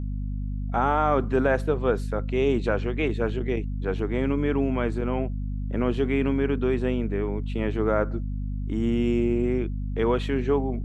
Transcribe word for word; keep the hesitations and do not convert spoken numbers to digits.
Ah, o The Last of Us, ok, já joguei, já joguei. Já joguei o número um, mas eu não, eu não joguei o número dois ainda. Eu tinha jogado e eu achei o jogo